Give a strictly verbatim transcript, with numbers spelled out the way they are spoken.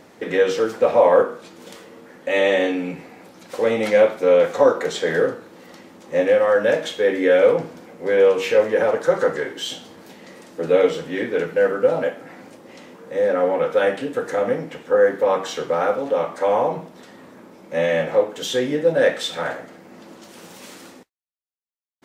The gizzard, the heart, and cleaning up the carcass here. And in our next video, we'll show you how to cook a goose, for those of you that have never done it. And I want to thank you for coming to prairie fox survival dot com, and hope to see you the next time.